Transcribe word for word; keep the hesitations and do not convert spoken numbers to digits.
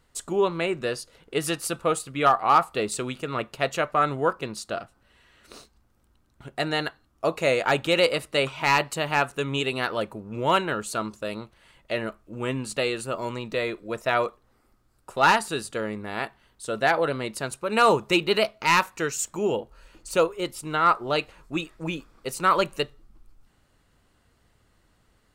school made this is it's supposed to be our off day so we can, like, catch up on work and stuff. And then, okay, I get it if they had to have the meeting at, like, one or something, and Wednesday is the only day without classes during that, so that would have made sense. But no, they did it after school. So it's not like we, we it's not like the